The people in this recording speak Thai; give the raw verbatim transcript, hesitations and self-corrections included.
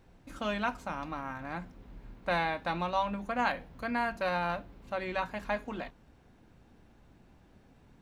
เคยรักษาหมานะแต่แต่มาลองดูก็ได้ก็น่าจะสรีระคล้ายๆคุณแหละ